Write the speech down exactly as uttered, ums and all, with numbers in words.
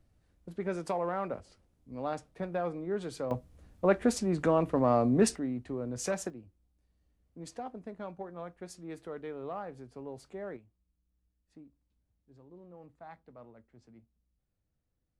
That's because it's all around us. In the last ten thousand years or so, electricity's gone from a mystery to a necessity. When you stop and think how important electricity is to our daily lives, it's a little scary. See, there's a little known fact about electricity.